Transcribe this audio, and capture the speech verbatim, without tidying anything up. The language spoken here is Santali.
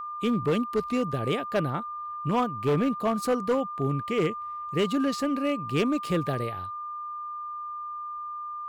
ᱤᱧ ᱵᱟᱹᱧ ᱯᱟᱹᱛᱭᱟᱹᱣ ᱫᱟᱲᱮᱭᱟᱜ ᱠᱟᱱᱟ ᱱᱚᱶᱟ ᱜᱮᱢᱤᱝ ᱠᱚᱱᱥᱳᱞ ᱫᱚ ᱯᱩᱱ ᱠᱮ ᱨᱮᱡᱳᱞᱩᱥᱚᱱ ᱨᱮ ᱜᱮᱢ ᱮ ᱠᱷᱮᱞ ᱫᱟᱲᱮᱭᱟᱜᱼᱟ ᱾